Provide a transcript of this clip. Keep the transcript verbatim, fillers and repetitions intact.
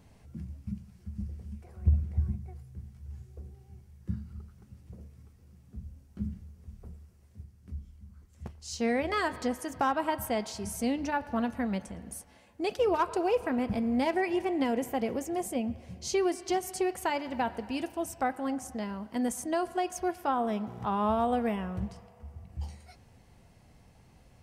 Sure enough, just as Baba had said, she soon dropped one of her mittens. Nikki walked away from it and never even noticed that it was missing. She was just too excited about the beautiful sparkling snow, and the snowflakes were falling all around.